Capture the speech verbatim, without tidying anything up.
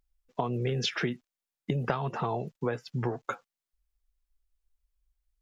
on Main Street in downtown Westbrook.